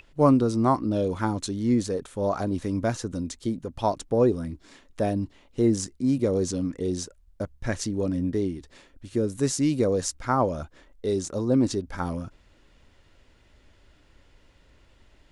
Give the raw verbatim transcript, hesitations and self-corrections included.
one does not know how to use it for anything better than to keep the pot boiling, then his egoism is a petty one indeed, because this egoist power is a limited power.